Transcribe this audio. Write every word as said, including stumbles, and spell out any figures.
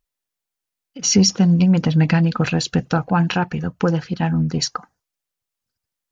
Existen límites mecánicos respecto a cuán rápido puede girar un disco.